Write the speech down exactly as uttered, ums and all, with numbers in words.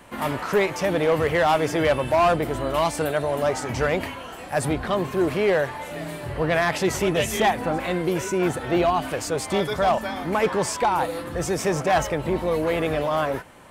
um, creativity over here. Obviously we have a bar because we're in Austin and everyone likes to drink. As we come through here, we're going to actually see the set from N B C's The Office. So Steve Carell, Michael Scott, this is his desk and people are waiting in line.